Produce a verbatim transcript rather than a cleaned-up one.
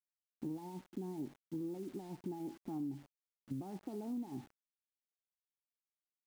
last night, late last night from Barcelona.